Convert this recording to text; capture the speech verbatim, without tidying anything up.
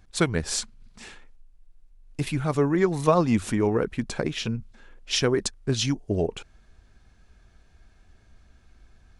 So, miss, if you have a real value for your reputation, show it as you ought.